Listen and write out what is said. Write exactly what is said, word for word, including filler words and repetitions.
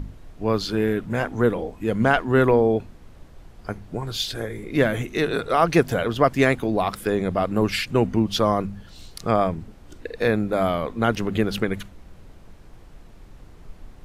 was it Matt Riddle? Yeah, Matt Riddle. I want to say, yeah, it, I'll get to that. It was about the ankle lock thing, about no sh no boots on, um, and uh, Nigel McGuinness made a